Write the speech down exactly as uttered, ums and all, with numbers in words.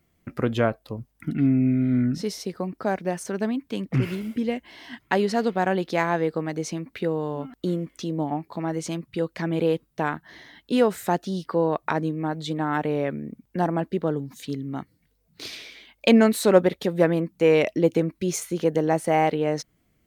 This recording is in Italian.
il progetto. Mhmm Sì, sì, concordo, è assolutamente incredibile. Hai usato parole chiave come ad esempio intimo, come ad esempio cameretta. Io fatico ad immaginare, mhmm, Normal People un film. E non solo perché ovviamente le tempistiche della serie s